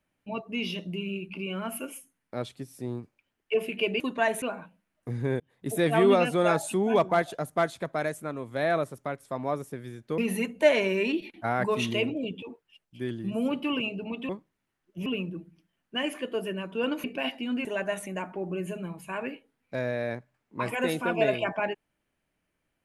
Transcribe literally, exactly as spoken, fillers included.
Um monte de, gen- de crianças. Acho que sim. Eu fiquei bem, fui para esse lá, E você porque a viu a Zona universidade fica Sul, a lá. parte, as partes que aparecem na novela, essas partes famosas, você visitou? Visitei, Ah, que gostei lindo. muito, Delícia. muito lindo, muito Oh, lindo. Não é isso que eu estou dizendo, Arthur, eu não fui pertinho de lá assim da pobreza não, sabe? é, mas Aquelas tem favelas que também. aparecem,